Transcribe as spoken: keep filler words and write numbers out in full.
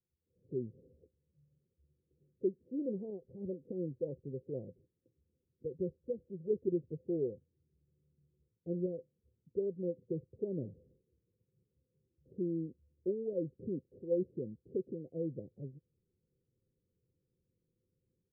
cease. See, human hearts haven't changed after the flood. They're just as wicked as before. And yet, God makes this promise to always keep creation ticking over as